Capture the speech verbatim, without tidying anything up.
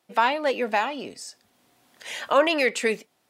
violate your values. Owning your truth